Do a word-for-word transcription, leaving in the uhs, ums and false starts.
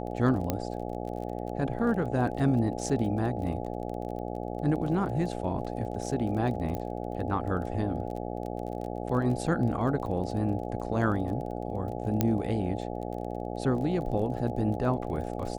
journalist, had heard of that eminent city magnate, and it was not his fault if the city magnate had not heard of him, for in certain articles in the Clarion or the New Age, Sir Leopold had been dealt with